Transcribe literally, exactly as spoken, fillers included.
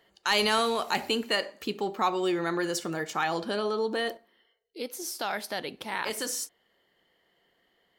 I know, I think that people probably remember this from their childhood a little bit. It's a star-studded cast. It's a...